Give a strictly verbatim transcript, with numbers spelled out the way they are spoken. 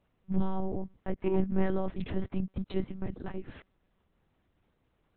Wow, I think I've met a lot of interesting teachers in my life.